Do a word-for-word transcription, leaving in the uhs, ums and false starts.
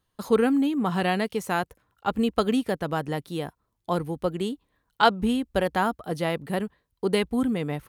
خرم نے مہارانا کے ساتھ اپنی پگڑی کا تبادلہ کیا اور وہ پگڑی اب بھی پرتاپ عجائب گھر ادے پور میں محفوظ